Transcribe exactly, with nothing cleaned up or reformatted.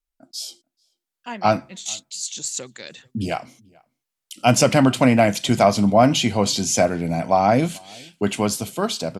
I mean, on, it's, it's just so good. Yeah. On September twenty-ninth, two thousand one, she hosted Saturday Night Live, which was the first episode